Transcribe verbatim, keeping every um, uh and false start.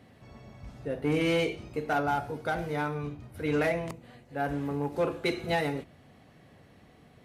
Jadi kita lakukan yang free length dan mengukur pitnya yang